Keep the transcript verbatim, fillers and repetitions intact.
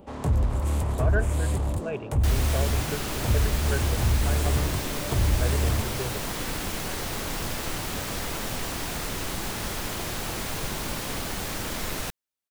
Modern emergency lighting is installed in every commercial and residential building.